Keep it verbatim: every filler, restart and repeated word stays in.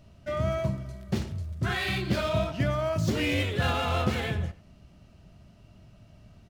Bring your, your sweet loving.